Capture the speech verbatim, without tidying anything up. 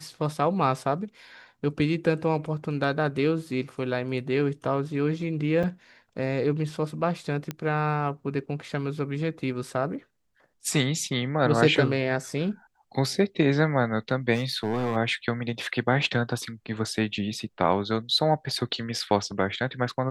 esforçar ao máximo, sabe? Eu pedi tanto uma oportunidade a Deus e ele foi lá e me deu e tal. E hoje em dia eh, eu me esforço bastante para poder conquistar meus objetivos, sabe? Sim, sim, mano, eu Você acho. também é assim? Com certeza, mano, eu também sou. Eu acho que eu me identifiquei bastante assim com o que você disse e tal. Eu não sou uma pessoa que me esforça bastante, mas quando